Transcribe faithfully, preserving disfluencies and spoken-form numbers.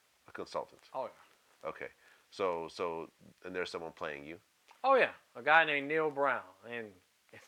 A consultant. Oh yeah. Okay. So so and there's someone playing you. Oh yeah, a guy named Neil Brown, and it's